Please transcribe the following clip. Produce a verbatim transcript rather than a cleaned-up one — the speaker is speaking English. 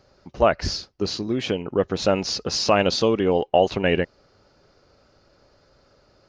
Complex, the solution represents a sinusoidal alternating.